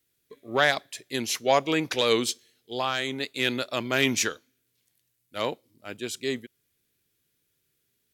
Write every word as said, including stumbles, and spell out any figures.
wrapped in swaddling clothes, lying in a manger. No, I just gave you